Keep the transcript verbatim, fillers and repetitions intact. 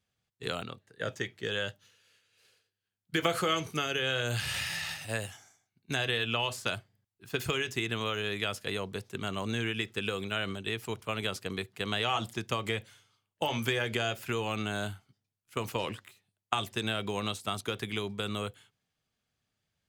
Det gör jag nog inte. Jag tycker eh, det var skönt när eh, när det la sig. För förr i tiden var det ganska jobbigt, men och nu är det lite lugnare, men det är fortfarande ganska mycket. Men jag har alltid tagit omvägar från, eh, från folk. Alltid när jag går någonstans, går jag till Globen och